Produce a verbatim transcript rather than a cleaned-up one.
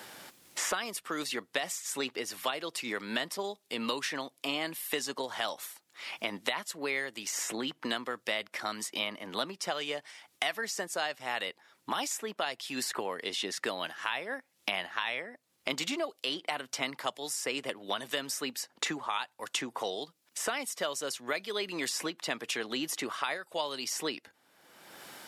Science proves your best sleep is vital to your mental, emotional, and physical health. And that's where the Sleep Number bed comes in. And let me tell you, ever since I've had it, my sleep I Q score is just going higher and higher. And did you know eight out of ten couples say that one of them sleeps too hot or too cold? Science tells us regulating your sleep temperature leads to higher quality sleep.